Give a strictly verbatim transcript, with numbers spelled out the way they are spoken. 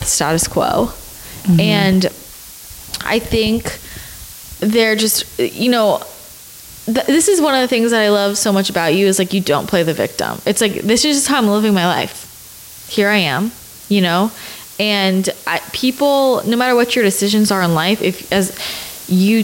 status quo. Mm-hmm. And I think they're just, you know, th- this is one of the things that I love so much about you is like, you don't play the victim. It's like, this is just how I'm living my life. Here I am, you know, and I, people, no matter what your decisions are in life, if as you